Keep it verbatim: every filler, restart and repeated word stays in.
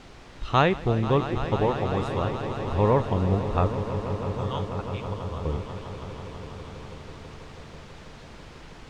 থাই পোংগল উৎসৱৰ সময়ছোৱাত ঘৰৰ সন্মুখভাগ ঘনক হাতী সজোৱা হয়।